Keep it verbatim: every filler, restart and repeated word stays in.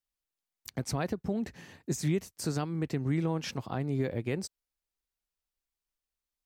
Der zweite Punkt, es wird zusammen mit dem Relaunch noch einige Ergänzungen